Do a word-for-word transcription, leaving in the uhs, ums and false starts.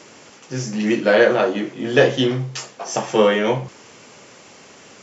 just leave it like that lah you you let him suffer you know